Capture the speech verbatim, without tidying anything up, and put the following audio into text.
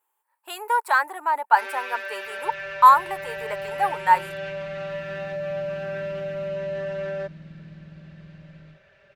హిందూ చాంద్రమాన పంచాంగం తేదీలు ఆంగ్ల తేదీల కింద ఉన్నాయి.